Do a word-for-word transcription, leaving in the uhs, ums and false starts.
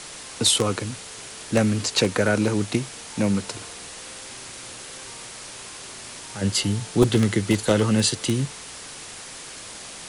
እሷ ግን ለምን ትቸገራለህ ውዴ ነው የምትለው አንቺ ውድ ምግብ ቤት ካልሆነ ስትይ